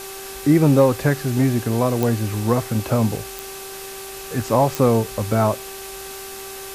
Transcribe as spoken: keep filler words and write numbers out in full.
Even though Texas music in a lot of ways is rough and tumble, it's also about